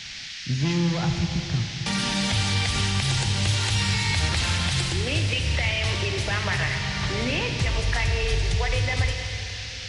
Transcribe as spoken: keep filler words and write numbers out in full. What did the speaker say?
Zéro Africa. Music time in Bambara. Ne jamukanye wade damari.